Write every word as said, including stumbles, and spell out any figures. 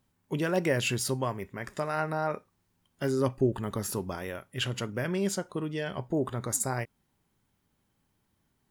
ugye a legelső szoba, amit megtalálnál, ez az a póknak a szobája. És ha csak bemész, akkor ugye a póknak a száj